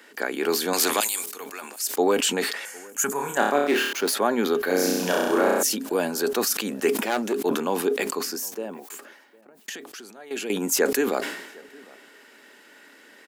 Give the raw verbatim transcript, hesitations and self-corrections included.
i rozwiązywaniem problemów społecznych, przypomina papież w przesłaniu z okazji inauguracji O N Z-owskiej dekady odnowy ekosystemów. Franciszek przyznaje, że inicjatywa